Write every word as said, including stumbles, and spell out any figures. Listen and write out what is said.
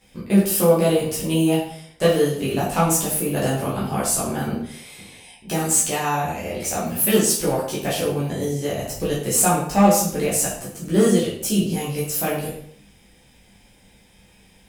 utfrågar i en turné där vi vill att han ska fylla den roll han har som en ganska liksom, frispråkig person i ett politiskt samtal som på det sättet blir tillgängligt för